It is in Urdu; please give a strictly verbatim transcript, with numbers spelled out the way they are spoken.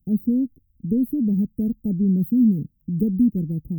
اشوک دو سو بہتر قبل مسیح میں گدی پر بیٹھا۔